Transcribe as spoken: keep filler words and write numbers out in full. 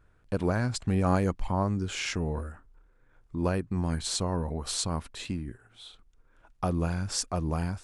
At last may I upon this shore lighten my sorrow with soft tears. Alas, alas,